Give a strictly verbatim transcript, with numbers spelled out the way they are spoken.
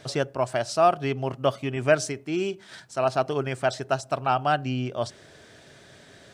Associate Professor di Murdoch University, salah satu universitas ternama di Australia.